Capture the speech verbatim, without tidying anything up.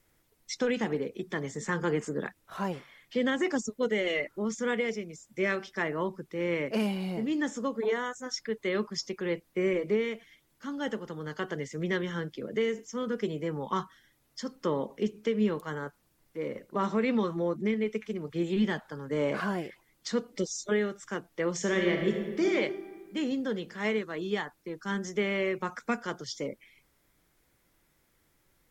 一人旅で行ったんですね、さんかげつぐらい。はい。で、なぜかそこでオーストラリア人に出会う機会が多くて、えー、でみんなすごく優しくてよくしてくれて、で、考えたこともなかったんですよ、南半球は。で、その時にでも、あ、ちょっと行ってみようかなって、ワーホリももう年齢的にもギリギリだったので、はい、ちょっとそれを使ってオーストラリアに行って、で、インドに帰ればいいやっていう感じで、バックパッカーとして